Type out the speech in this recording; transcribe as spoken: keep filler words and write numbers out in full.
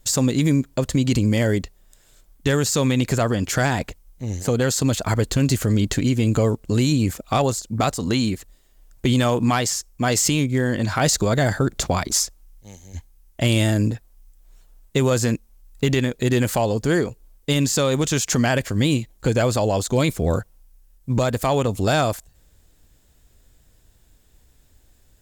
so many, even up to me getting married, there were so many, because I ran track. Mm-hmm. So there's so much opportunity for me to even go leave. I was about to leave. But, you know, my my senior year in high school, I got hurt twice. Mm-hmm. And it wasn't, it didn't, it didn't follow through. And so it was just traumatic for me because that was all I was going for. But if I would have left,